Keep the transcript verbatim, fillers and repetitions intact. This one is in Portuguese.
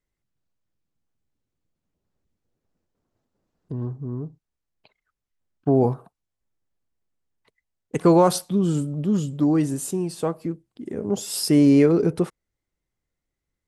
Uhum. Pô, é que eu gosto dos, dos dois, assim, só que eu eu não sei, eu, eu tô